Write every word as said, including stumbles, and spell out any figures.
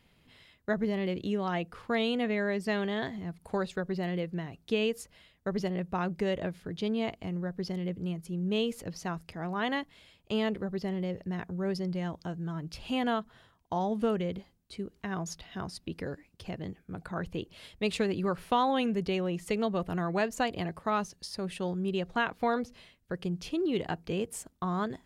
Representative Eli Crane of Arizona, of course, Representative Matt Gaetz, Representative Bob Good of Virginia, and Representative Nancy Mace of South Carolina, and Representative Matt Rosendale of Montana all voted to oust House Speaker Kevin McCarthy. Make sure that you are following the Daily Signal both on our website and across social media platforms for continued updates on